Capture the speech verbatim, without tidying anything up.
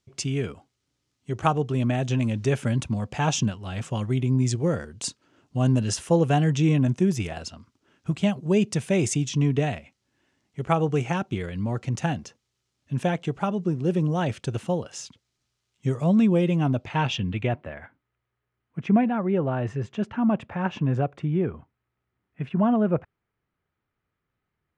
to you. You're probably imagining a different, more passionate life while reading these words, one that is full of energy and enthusiasm, who can't wait to face each new day. You're probably happier and more content. In fact, you're probably living life to the fullest. You're only waiting on the passion to get there. What you might not realize is just how much passion is up to you. If you want to live a